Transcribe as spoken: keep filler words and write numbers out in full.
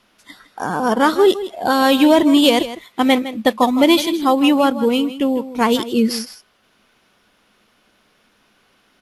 Uh, Rahul, uh, you are near. I mean, the combination how you are going to try is